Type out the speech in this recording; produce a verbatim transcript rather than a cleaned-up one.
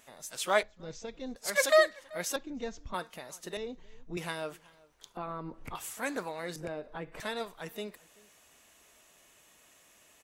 That's right. Our second, our second, our second guest podcast today. We have um, a friend of ours that I kind of, I think.